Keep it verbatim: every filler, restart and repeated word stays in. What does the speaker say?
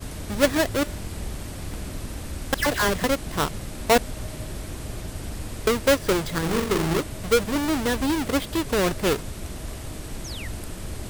यह एक पर आधारित था और इनको सुलझाने के लिए विभिन्न नवीन दृष्टिकोण थे।